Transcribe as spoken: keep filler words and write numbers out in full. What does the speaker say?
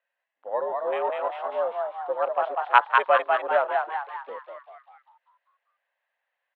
বড় হয়ে ওঠার সময় তোমার পাশে থাকতে পারি বলে আমি দুঃখিত।